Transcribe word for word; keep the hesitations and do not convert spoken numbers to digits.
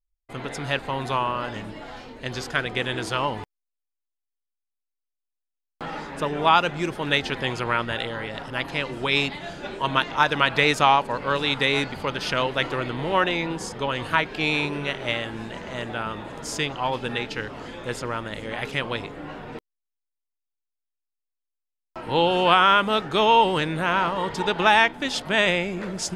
And put some headphones on and, and just kind of get in the zone. There's a lot of beautiful nature things around that area, and I can't wait on my either my days off or early days before the show, like during the mornings, going hiking and, and um, seeing all of the nature that's around that area. I can't wait. Oh, I'm a-going out to the Blackfish Banks.